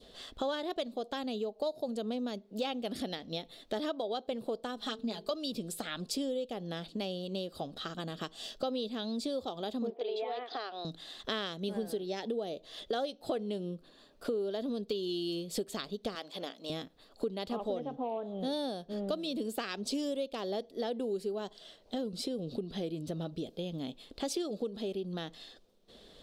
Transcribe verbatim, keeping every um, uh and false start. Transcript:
เพราะว่าถ้าเป็นโควต้านายกก็คงจะไม่มาแย่งกันขนาดเนี้ยแต่ถ้าบอกว่าเป็นโควต้าพรรคเนี่ยก็มีถึงสามชื่อด้วยกันนะในในของพรรคนะคะก็มีทั้งชื่อของรัฐมนตรีช่วยคลังอ่ามีคุณสุริยะด้วยแล้วอีกคนหนึ่งคือรัฐมนตรีศึกษาธิการขณะเนี้ยคุณณัฐพลเออก็มีถึงสามชื่อด้วยกันแล้วแล้วดูซิว่าเออชื่อของคุณไพรินทร์จะมาเบียดได้ยังไงถ้าชื่อของคุณไพรินทร์มา